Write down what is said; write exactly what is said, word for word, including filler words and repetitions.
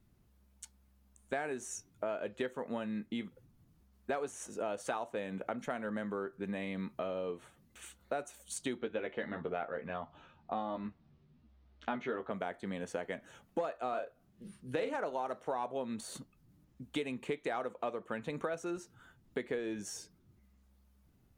that is uh, a different one. That was uh, Southend. I'm trying to remember the name of. That's stupid that I can't remember that right now. Um, I'm sure it'll come back to me in a second. But uh, they had a lot of problems getting kicked out of other printing presses because